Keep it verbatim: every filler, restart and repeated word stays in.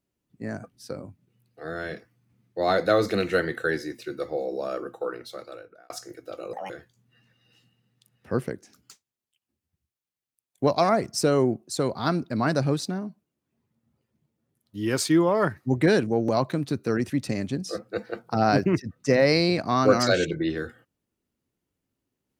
Yeah, so All right. Well, I, that was going to drive me crazy through the whole uh, recording, so I thought I'd ask and get that out of the way. Perfect. Well, all right. So, so I'm. Am I the host now? Yes, you are. Well, good. Well, welcome to thirty-three Tangents. Uh, today on We're our excited to be here.